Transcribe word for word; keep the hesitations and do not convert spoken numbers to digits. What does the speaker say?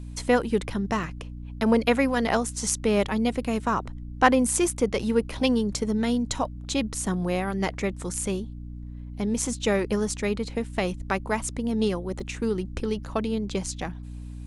felt you'd come back, and when everyone else despaired, I never gave up, but insisted that you were clinging to the main top jib somewhere on that dreadful sea. And Missus Joe illustrated her faith by grasping Emile with a truly Pillicodian gesture.